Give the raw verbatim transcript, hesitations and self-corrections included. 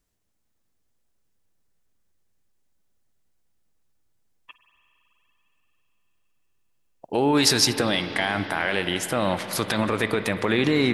Uy, Sosito, me encanta. Hágale listo. Justo tengo un ratico de tiempo libre y